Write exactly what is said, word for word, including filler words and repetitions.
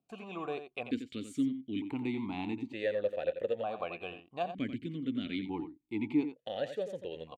കൗൺസിലിംഗിലൂടെ എന്റെ സ്ട്രെസ്സും ഉത്കണ്ഠയും മാനേജ് ചെയ്യാനുള്ള ഫലപ്രദമായ വഴികൾ ഞാൻ പഠിക്കുന്നുണ്ടെന്ന് അറിയുമ്പോൾ എനിക്ക് ആശ്വാസം തോന്നുന്നു.